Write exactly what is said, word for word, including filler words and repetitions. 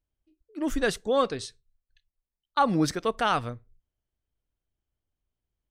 E no fim das contas, a música tocava.